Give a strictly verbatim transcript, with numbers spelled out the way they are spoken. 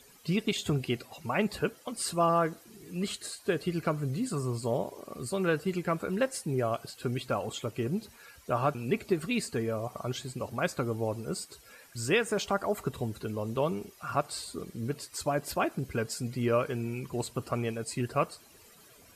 Die Richtung geht auch mein Tipp, und zwar nicht der Titelkampf in dieser Saison, sondern der Titelkampf im letzten Jahr ist für mich da ausschlaggebend. Da hat Nick de Vries, der ja anschließend auch Meister geworden ist, sehr, sehr stark aufgetrumpft in London, hat mit zwei zweiten Plätzen, die er in Großbritannien erzielt hat,